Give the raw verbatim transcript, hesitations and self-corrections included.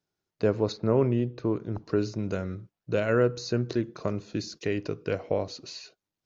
There was no need to imprison them; the Arabs simply confiscated their horses.